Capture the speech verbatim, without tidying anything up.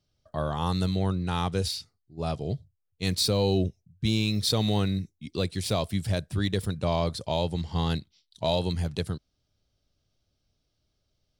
are on the more novice level. And so being someone like yourself, you've had three different dogs, all of them hunt, all of them have different